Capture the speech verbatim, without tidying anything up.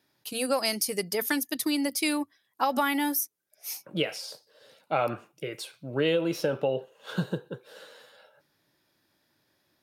Can you go into the difference between the two albinos? Yes. Um, it's really simple.